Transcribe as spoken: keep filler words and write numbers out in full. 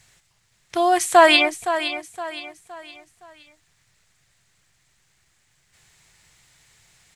Todo está bien, está bien, está bien, está bien, está bien.